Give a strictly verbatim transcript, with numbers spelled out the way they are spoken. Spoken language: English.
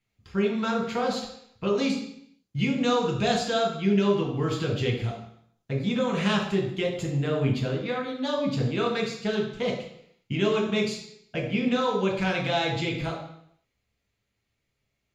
premium amount of trust, but at least you know the best of, you know the worst of J Cub. Like, you don't have to get to know each other. You already know each other. You know what makes each other tick. You know what makes, like, you know what kind of guy J Cub